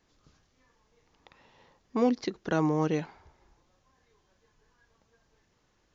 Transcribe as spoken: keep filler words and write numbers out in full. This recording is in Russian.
мультик про море